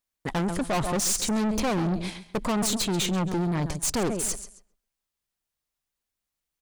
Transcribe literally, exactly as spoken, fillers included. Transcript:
and oath of office to maintain the Constitution of the United States.